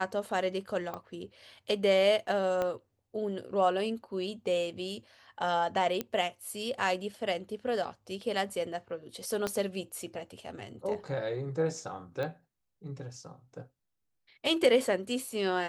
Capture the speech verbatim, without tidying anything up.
a fare dei colloqui ed è, uhm, un ruolo in cui devi, uhm, dare i prezzi ai differenti prodotti che l'azienda produce. Sono servizi praticamente. Okay, interessante, interessante. È interessantissimo,